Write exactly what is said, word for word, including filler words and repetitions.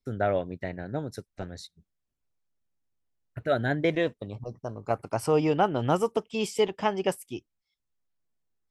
つんだろうみたいなのもちょっと楽しみ。あとはなんでループに入ったのかとか、そういうなんの謎解きしてる感じが好き。